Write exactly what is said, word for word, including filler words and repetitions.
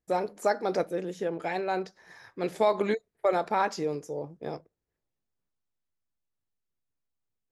sagt, sagt man tatsächlich hier im Rheinland, man vorglüht von einer Party und so, ja.